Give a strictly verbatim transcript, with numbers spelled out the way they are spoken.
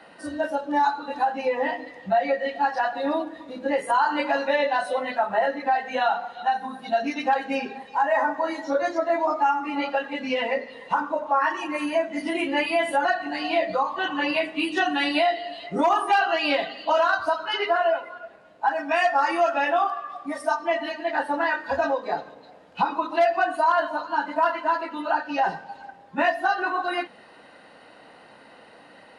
सुंदर सपने आपको दिखा दिए हैं। मैं ये देखना चाहती हूँ, इतने साल निकल गए, ना सोने का महल दिखाई दिया, ना दूध की नदी दिखाई दी। अरे हमको ये छोटे छोटे वो काम भी नहीं करके दिए हैं। हमको पानी नहीं है, बिजली नहीं है, सड़क नहीं है, डॉक्टर नहीं है, टीचर नहीं है, रोजगार नहीं है, और आप सपने दिखा रहे हो। अरे मैं भाई और बहनों, ये सपने देखने का समय अब खत्म हो गया। हमको तिरपन साल सपना दिखा दिखा के गुमराह किया है। मैं सब लोगों को ये